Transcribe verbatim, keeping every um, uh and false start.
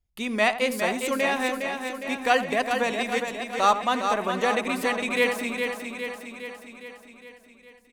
ਕੀ ਮੈਂ ਇਹ ਸਹੀ ਸੁਣਿਆ ਹੈ ਕਿ ਕੱਲ੍ਹ ਡੈਥ ਵੈਲੀ ਵਿੱਚ ਤਾਪਮਾਨ ਤਰਵੰਜਾ ਡਿਗਰੀ ਸੈਂਟੀਗ੍ਰੇਡ ਸੀ?